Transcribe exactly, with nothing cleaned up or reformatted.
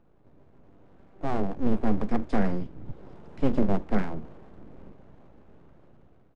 ก็มีความประทับใจที่จะบอกกล่าว